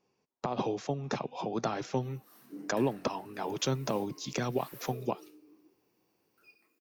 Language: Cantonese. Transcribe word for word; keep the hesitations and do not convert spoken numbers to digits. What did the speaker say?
八號風球好大風，九龍塘牛津道依家橫風橫